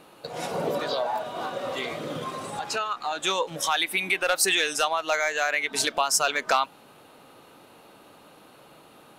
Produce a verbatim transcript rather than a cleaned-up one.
जी अच्छा, जो मुखालिफिन की तरफ से जो इल्ज़ामात लगाए जा रहे हैं कि पिछले पाँच साल में काम